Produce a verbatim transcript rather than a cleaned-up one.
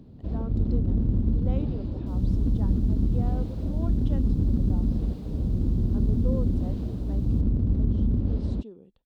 And after dinner, the lady of the house said Jack had the air of a more gentleman about him, and the lord said he would make him a steward.